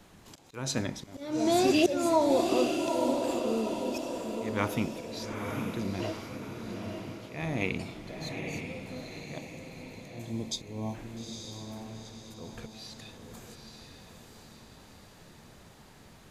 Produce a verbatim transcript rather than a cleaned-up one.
Did I say next month? The middle of the... Yeah, but I think it doesn't matter. Okay. So, yeah. Over to rocks. Gold Coast.